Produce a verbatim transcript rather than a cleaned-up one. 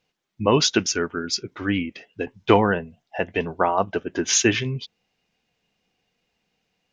Most observers agreed that Doran had been robbed of a decision he